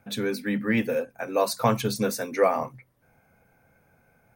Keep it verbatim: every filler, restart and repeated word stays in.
to his rebreather and lost consciousness and drowned.